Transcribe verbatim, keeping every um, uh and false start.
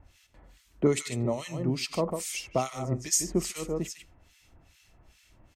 Durch den neuen Duschkopf sparen Sie bis zu vierzig